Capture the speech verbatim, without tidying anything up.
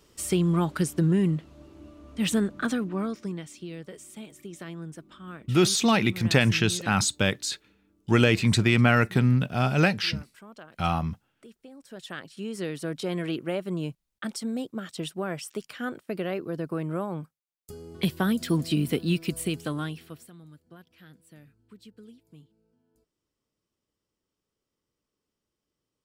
Same rock as the moon. There's an otherworldliness here that sets these islands apart. The slightly contentious aspect relating to the American uh, election. Um, they fail to attract users or generate revenue, and to make matters worse, they can't figure out where they're going wrong. If I told you that you could save the life of someone with blood cancer, would you believe me?